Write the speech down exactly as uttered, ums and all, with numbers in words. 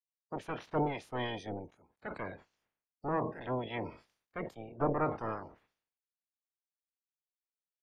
Ну, что ж там есть твоя изюминка? Какая? Ну, люди. Какие? Доброта.